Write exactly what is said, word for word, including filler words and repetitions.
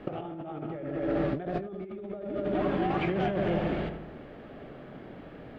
Maximum यही होगा।